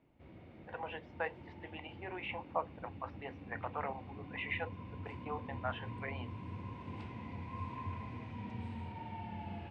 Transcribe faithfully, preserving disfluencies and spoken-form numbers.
Это может стать дестабилизирующим фактором, последствия которого будут ощущаться за пределами наших границ.